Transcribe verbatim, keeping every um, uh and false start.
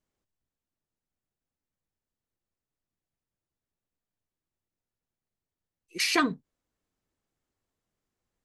上